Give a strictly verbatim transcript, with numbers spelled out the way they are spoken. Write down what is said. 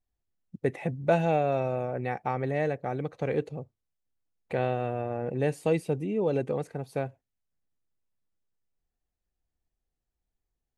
بتحبها يعني اعملها لك اعلمك طريقتها ك اللي هي الصيصه دي، ولا تبقى ماسكه نفسها؟